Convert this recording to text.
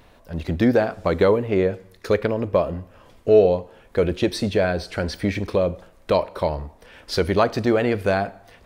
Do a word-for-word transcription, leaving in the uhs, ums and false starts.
And you can do that by going here, clicking on the button, or go to gypsy jazz transfusion club dot com. So if you'd like to do any of that,